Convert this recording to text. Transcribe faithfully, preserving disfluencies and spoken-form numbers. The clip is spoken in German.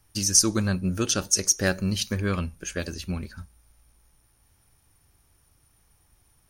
Diese sogenannten Wirtschaftsexperten nicht mehr hören, beschwerte sich Monika.